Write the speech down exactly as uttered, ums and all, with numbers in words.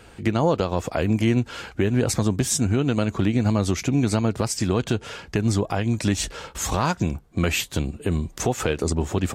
genauer darauf eingehen, werden wir erstmal so ein bisschen hören, denn meine Kolleginnen haben mal so Stimmen gesammelt, was die Leute denn so eigentlich fragen möchten im Vorfeld, also bevor die